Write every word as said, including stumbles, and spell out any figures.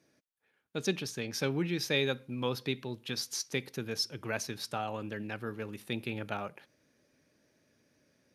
That's interesting. So would you say that most people just stick to this aggressive style and they're never really thinking about